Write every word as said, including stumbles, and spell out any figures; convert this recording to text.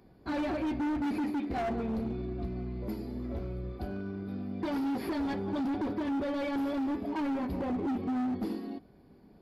Ayah ibu di sisi kami, kami sangat membutuhkan belayan lembut ayah dan ibu.